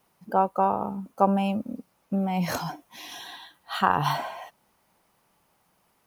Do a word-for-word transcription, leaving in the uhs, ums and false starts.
ก็ก็ก็ไม่ไม่ค่อยค่ะ